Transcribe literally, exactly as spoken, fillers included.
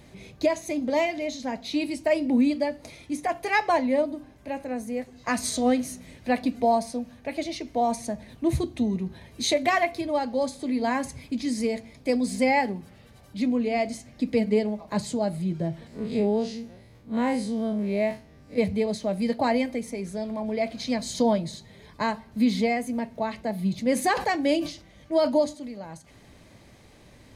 que a Assembleia Legislativa está imbuída, está trabalhando para trazer ações para que possam, para que a gente possa, no futuro, chegar aqui no Agosto Lilás e dizer, temos zero de mulheres que perderam a sua vida. Porque hoje, mais uma mulher perdeu a sua vida, quarenta e seis anos, uma mulher que tinha sonhos, a vigésima quarta vítima, exatamente no Agosto Lilás.